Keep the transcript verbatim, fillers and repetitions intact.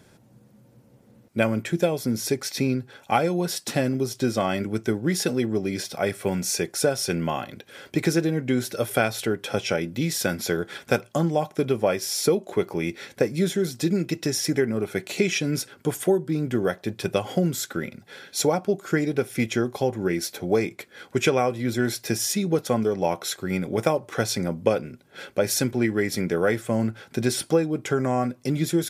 Now in two thousand sixteen, i O S ten was designed with the recently released iPhone six S in mind, because it introduced a faster Touch I D sensor that unlocked the device so quickly that users didn't get to see their notifications before being directed to the home screen. So Apple created a feature called Raise to Wake, which allowed users to see what's on their lock screen without pressing a button. By simply raising their iPhone, the display would turn on and users